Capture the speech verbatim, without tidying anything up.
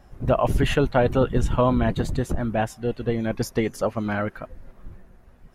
The official title is Her Majesty's Ambassador to the United States of America.